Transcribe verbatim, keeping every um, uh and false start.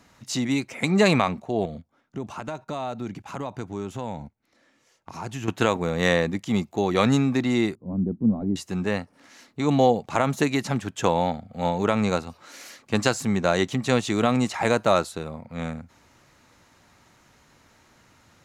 집이 굉장히 많고 그리고 바닷가도 이렇게 바로 앞에 보여서 아주 좋더라고요. 예. 느낌 있고 연인들이 어 몇 분 와 계시던데 이거 뭐 바람 쐬기에 참 좋죠. 어 을왕리 가서. 괜찮습니다. 예 김채원 씨 을왕리 잘 갔다 왔어요. 예.